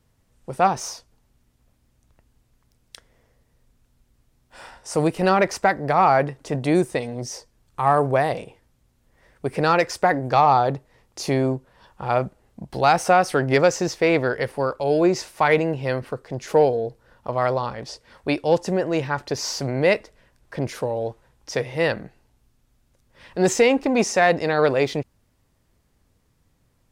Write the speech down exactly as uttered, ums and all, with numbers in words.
with us. So we cannot expect God to do things our way. We cannot expect God to uh, bless us or give us his favor if we're always fighting him for control of our lives. We ultimately have to submit control to him. And the same can be said in our relationship.